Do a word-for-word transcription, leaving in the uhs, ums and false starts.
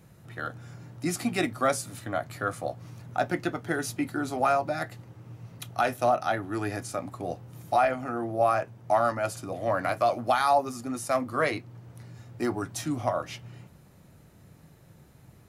here. These can get aggressive if you're not careful. I picked up a pair of speakers a while back. I thought I really had something cool. five hundred watt R M S to the horn. I thought, wow, this is going to sound great. They were too harsh.